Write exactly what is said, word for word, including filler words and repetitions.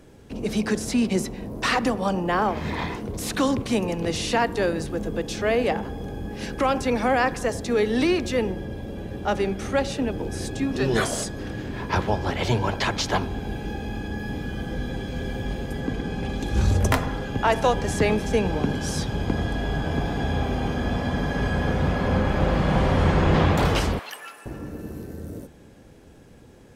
If he could see his Padawan now, skulking in the shadows with a betrayer, granting her access to a legion of impressionable students. No, I won't let anyone touch them. I thought the same thing once.